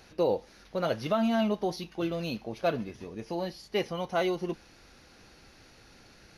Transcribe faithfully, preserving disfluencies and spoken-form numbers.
と、こうなんか地盤色とおしっこ色にこう光るんですよ。で、そうしてその対応する